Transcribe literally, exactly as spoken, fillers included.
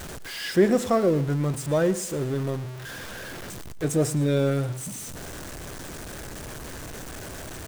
schwere Frage, aber wenn man es weiß, also wenn man etwas eine